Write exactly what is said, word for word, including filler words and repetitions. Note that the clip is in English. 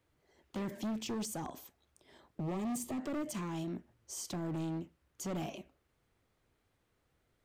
their future self, one step at a time, starting today.